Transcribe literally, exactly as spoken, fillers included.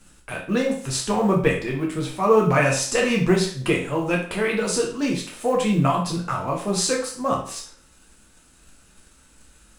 At length the storm abated, which was followed by a steady brisk gale that carried us at least forty knots an hour for six months.